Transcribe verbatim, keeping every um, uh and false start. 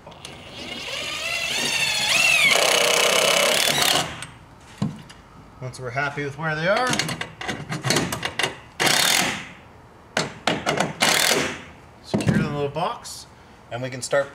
Once we're happy with where they are, secure the little box, and we can start